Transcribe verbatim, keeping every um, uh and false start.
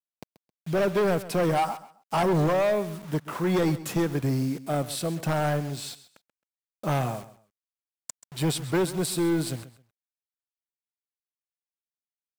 But I do have to tell you, I, I love the creativity of sometimes uh, just businesses and